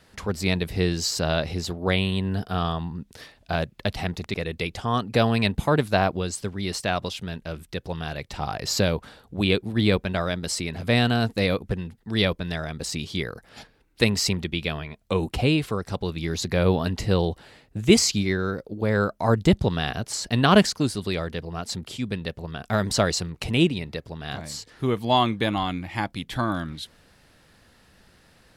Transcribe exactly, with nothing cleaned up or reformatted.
towards the end of his uh, his reign, um, uh, attempted to get a détente going, and part of that was the reestablishment of diplomatic ties. So we reopened our embassy in Havana. They opened reopened their embassy here. Things seemed to be going okay for a couple of years ago until this year, where our diplomats, and not exclusively our diplomats, some Cuban diplomats, or I'm sorry, some Canadian diplomats, right, who have long been on happy terms,